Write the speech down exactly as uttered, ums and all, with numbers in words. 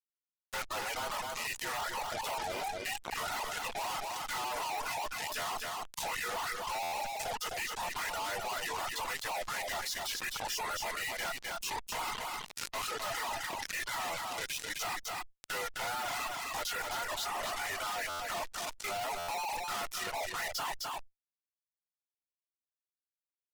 แต่ไม่ได้ทำที่ที่ร้ายของเราอีกแล้วเลยว่าถ้าเราถอนที่จะขออิรันก็คงจะมีความไม่ได้ว่าอิรันจะไม่ยอมให้การเสียชีวิตของโซเลมานีเนี่ยสุดท้ายก็คือถ้าเราทำที่ทางเพื่อที่จะเดินหน้าเผชิญหน้ากับสหรัฐให้ได้ครับแล้วก็การที่ออกหมายจับ